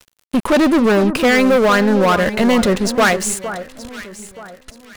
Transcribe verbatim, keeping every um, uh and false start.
He quitted the room, carrying the wine and water, and entered his wife's.